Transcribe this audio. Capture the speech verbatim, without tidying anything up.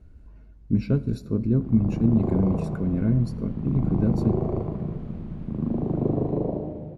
Вмешательство для уменьшения экономического неравенства и ликвидации